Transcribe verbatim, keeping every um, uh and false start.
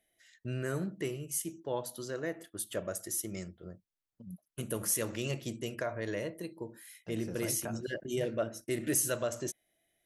não tem-se postos elétricos de abastecimento, né? Então, se alguém aqui tem carro elétrico, Tem que ele ser só em precisa casa. ir, aba- ele precisa abastecer